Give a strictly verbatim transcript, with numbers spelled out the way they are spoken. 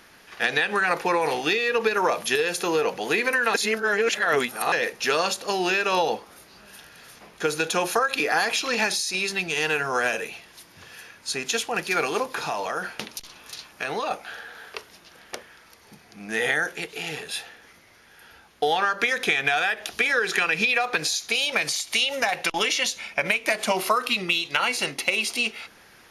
And then we're going to put on a little bit of rub, just a little. Believe it or not, just a little. Because the Tofurky actually has seasoning in it already. So you just want to give it a little color. And look, there it is. On our beer can. Now that beer is going to heat up and steam and steam that delicious and make that Tofurky meat nice and tasty.